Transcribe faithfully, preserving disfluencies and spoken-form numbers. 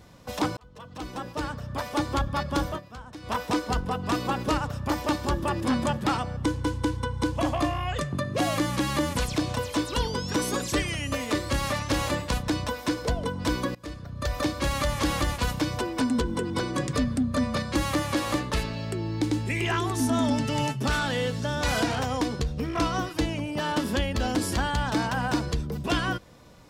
E ao som do paredão, novinha vem dançar.